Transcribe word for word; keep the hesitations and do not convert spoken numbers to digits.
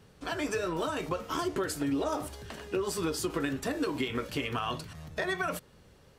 Many didn't like, but I personally loved. There's also the Super Nintendo game that came out, and even a